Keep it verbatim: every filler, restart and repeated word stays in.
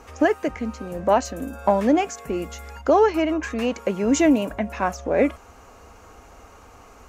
Click the Continue button. On the next page, go ahead and create a username and password.